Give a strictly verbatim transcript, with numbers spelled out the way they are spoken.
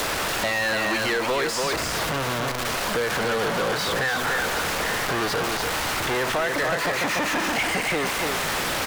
And, and we hear a voice. voice. Mm-hmm. Very familiar voice. Yeah. Who is it? Peter Parker.